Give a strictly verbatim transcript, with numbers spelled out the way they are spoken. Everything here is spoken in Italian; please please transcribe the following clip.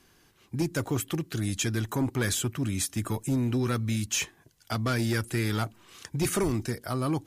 ditta costruttrice del complesso turistico Indura Beach a Baia Tela, di fronte alla località